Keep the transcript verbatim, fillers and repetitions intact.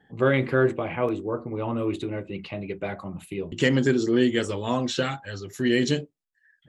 Very encouraged by how he's working. We all know he's doing everything he can to get back on the field. He came into this league as a long shot, as a free agent.